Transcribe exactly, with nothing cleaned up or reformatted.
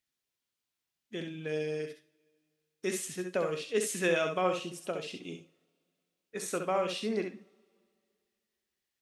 ال اس ستة وعشرين اس أربعة وعشرين ستة وعشرين ايه اس أربعة وعشرين